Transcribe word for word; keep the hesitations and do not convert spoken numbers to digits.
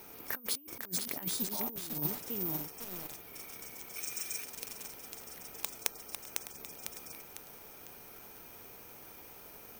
Complete music archive.